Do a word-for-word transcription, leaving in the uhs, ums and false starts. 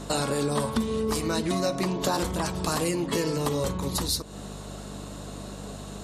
reloj y me ayuda a pintar transparente el dolor con sus